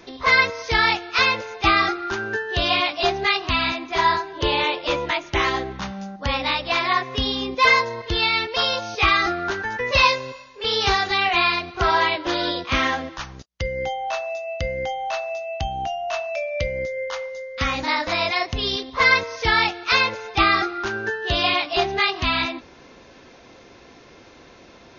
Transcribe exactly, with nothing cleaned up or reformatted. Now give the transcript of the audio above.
Punch short and stout. Here is my handle, here is my spout. When I get all steamed up, hear me shout. Tip me over and pour me out. I'm a little teapot, short and stout. Here is my hand.